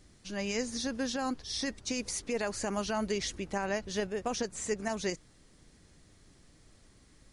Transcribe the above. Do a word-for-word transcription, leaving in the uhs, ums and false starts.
Ważne jest, żeby rząd szybciej wspierał samorządy i szpitale, żeby poszedł sygnał, że